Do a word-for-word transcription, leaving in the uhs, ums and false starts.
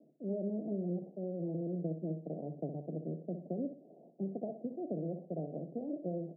women and ministry, women in business are also helping to be Christians. And so that piece of the list that I work in is